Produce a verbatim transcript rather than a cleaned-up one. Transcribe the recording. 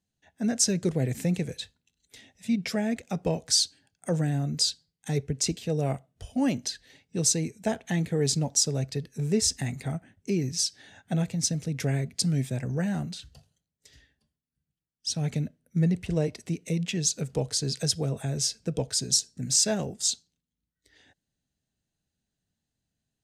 And that's a good way to think of it. If you drag a box around a particular point, you'll see that anchor is not selected, this anchor is, and I can simply drag to move that around. So I can manipulate the edges of boxes as well as the boxes themselves.